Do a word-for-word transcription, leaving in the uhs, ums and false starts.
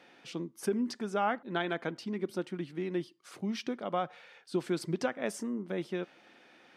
schon Zimt gesagt. In einer Kantine gibt es natürlich wenig Frühstück, aber so fürs Mittagessen, welche